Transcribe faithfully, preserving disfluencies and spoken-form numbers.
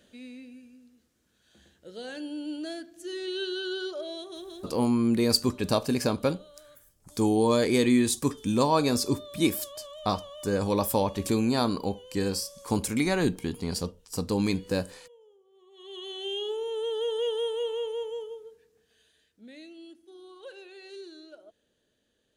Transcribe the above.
Om det är en spurtetapp till exempel, då är det ju spurtlagens uppgift att eh, hålla fart i klungan och eh, kontrollera utbrytningen så att, så att de inte